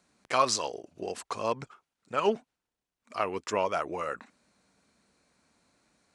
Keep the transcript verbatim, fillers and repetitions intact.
Guzzle, Wolf Cub. No? I withdraw that word.